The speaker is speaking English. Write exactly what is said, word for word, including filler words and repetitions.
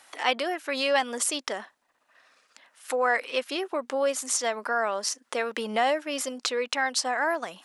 I do it for you and Lisita. For if you were boys instead of girls, there would be no reason to return so early.